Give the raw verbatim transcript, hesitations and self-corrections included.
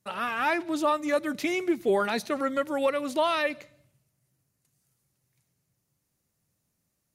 I was on the other team before, and I still remember what it was like.